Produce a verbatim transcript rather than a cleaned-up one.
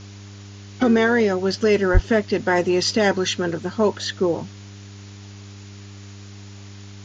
Pomerio was later affected by the establishment of the Hope School.